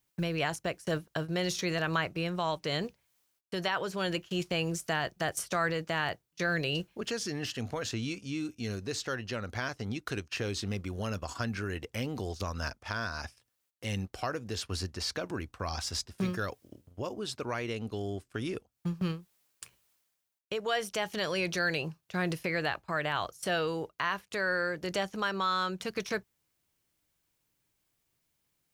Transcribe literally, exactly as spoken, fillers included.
maybe aspects of, of ministry that I might be involved in. So that was one of the key things that that started that journey. Which is an interesting point. So you you you know, this started you on a path, and you could have chosen maybe one of a hundred angles on that path. And part of this was a discovery process to figure mm-hmm. out what was the right angle for you. Mm-hmm. It was definitely a journey trying to figure that part out. So after the death of my mom, took a trip